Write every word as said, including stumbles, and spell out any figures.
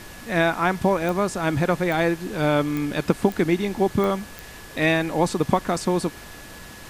Uh, I'm Paul Elvers. I'm head of A I um, at the Funke Mediengruppe and also the podcast host of